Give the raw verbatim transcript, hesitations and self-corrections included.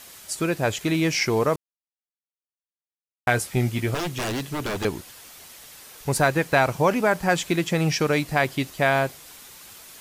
دستور تشکیل یک شورا تصمیم‌گیری‌های جدید رو داده بود. مصدق در حالی بر تشکیل چنین شورایی تاکید کرد